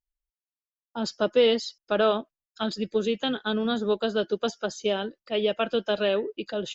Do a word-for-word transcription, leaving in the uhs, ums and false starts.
Els papers, però, els dipositen en unes boques de tub especial que hi ha pertot arreu i que els xuclen.